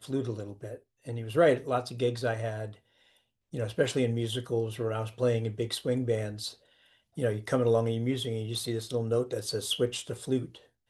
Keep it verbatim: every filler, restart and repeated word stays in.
flute a little bit. And he was right. Lots of gigs I had, you know, especially in musicals where I was playing in big swing bands, you know, you're coming along and you're music and you just see this little note that says switch to flute.